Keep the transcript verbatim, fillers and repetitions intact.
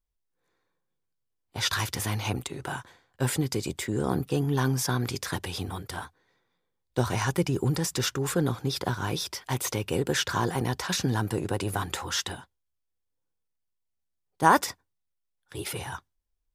Er streifte sein Hemd über, öffnete die Tür und ging langsam die Treppe hinunter. Doch er hatte die unterste Stufe noch nicht erreicht, als der gelbe Strahl einer Taschenlampe über die Wand huschte. »Dat?« rief er.